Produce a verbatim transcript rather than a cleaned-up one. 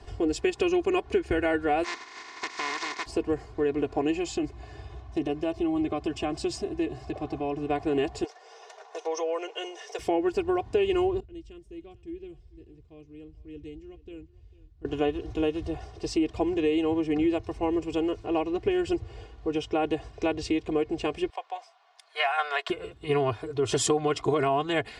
when the space does open up to fair our drags, that we're, we're able to punish us, and they did that. You know, when they got their chances, they, they put the ball to the back of the net. And I suppose Oran and, and the forwards that were up there, you know, any chance they got too, they, they, they caused real real danger up there. And we're delighted delighted to, to see it come today, you know, because we knew that performance was in a lot of the players, and we're just glad to glad to see it come out in Championship football. Yeah, and like, you know, there's just so much going on there.